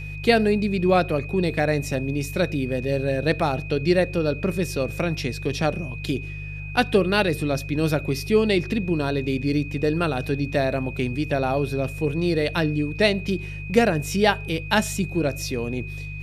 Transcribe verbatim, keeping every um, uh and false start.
che hanno individuato alcune carenze amministrative del reparto diretto dal professor Francesco Ciarrocchi. A tornare sulla spinosa questione il Tribunale dei diritti del malato di Teramo, che invita l'A U S L a fornire agli utenti garanzia e assicurazioni.